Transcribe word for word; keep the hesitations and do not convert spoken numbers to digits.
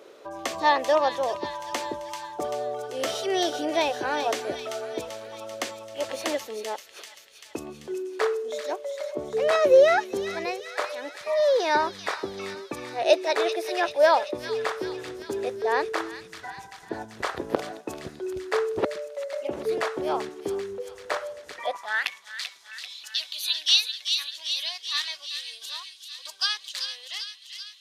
잘 안 들어가죠? 이 힘이 굉장히 강한 것 같아요. 이렇게 생겼습니다. 보시죠? 안녕하세요. 저는 양푼이에요. 자, 일단 이렇게 생겼고요. 일단 이렇게 생겼고요. 일단 이렇게 생긴 장풍이를 다음에 보기 위해서 구독과 좋아요를